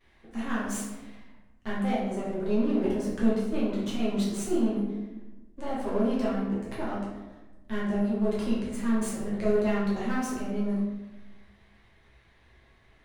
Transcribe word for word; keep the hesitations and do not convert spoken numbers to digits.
the house, and then, as everybody knew, it was a good thing to change the scene. Therefore he dined at the club, and though he would keep his hansom and go down to the house again in the